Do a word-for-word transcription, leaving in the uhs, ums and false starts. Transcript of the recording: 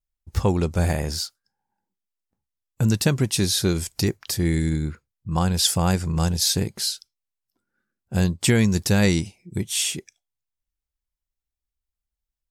polar bears. And the temperatures have dipped to minus five and minus six. And during the day, which